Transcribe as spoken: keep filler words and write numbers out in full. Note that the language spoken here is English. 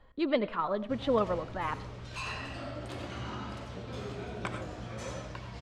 You've been to college, but she'll overlook that.